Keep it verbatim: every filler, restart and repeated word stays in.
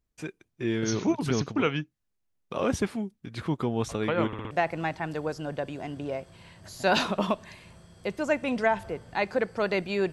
Tu sais, Et C'est euh, fou, tu mais sais, on c'est fou la commence... vie. Ah ouais, c'est fou. Et du coup, on commence à rigoler. Incroyable. Back in my time, there was no W N B A. So it feels like being drafted. I could have pro debuted